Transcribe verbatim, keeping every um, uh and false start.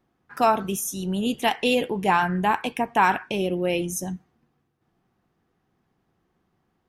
Accordi simili tra Air Uganda e Qatar Airways.